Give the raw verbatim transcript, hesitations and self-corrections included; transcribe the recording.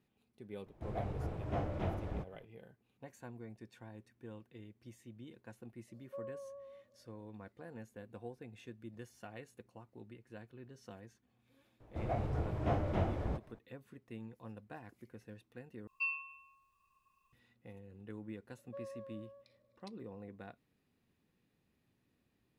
to be able to program this F T P I right here. Next, I'm going to try to build a P C B, a custom P C B for this. So my plan is that the whole thing should be this size. The clock will be exactly this size. And I'll be able to put everything on the back because there's plenty of room. And there will be a custom P C B, probably only about